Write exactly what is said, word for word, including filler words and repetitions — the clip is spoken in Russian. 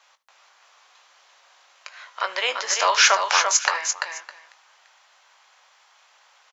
Андрей достал шампанское.